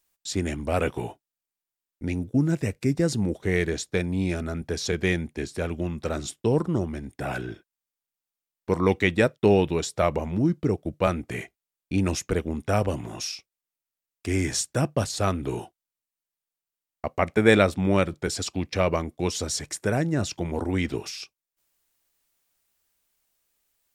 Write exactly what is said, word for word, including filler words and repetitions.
Sin embargo, ninguna de aquellas mujeres tenían antecedentes de algún trastorno mental, por lo que ya todo estaba muy preocupante y nos preguntábamos, ¿qué está pasando? Aparte de las muertes, se escuchaban cosas extrañas como ruidos.